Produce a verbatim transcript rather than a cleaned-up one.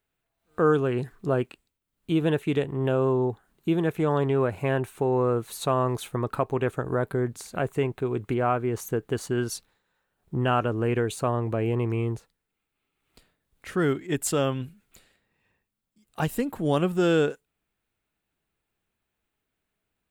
early. Like, even if you didn't know, even if you only knew a handful of songs from a couple different records, I think it would be obvious that this is not a later song by any means. True. It's, um, I think one of the,